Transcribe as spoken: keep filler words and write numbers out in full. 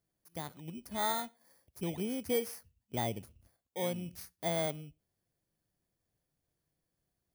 darunter theoretisch leidet. Und, ähm,